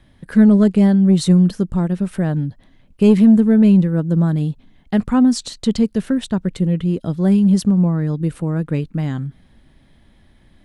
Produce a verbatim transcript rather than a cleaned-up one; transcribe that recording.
The colonel again resumed the part of a friend, gave him the remainder of the money, and promised to take the first opportunity of laying his memorial before a great man.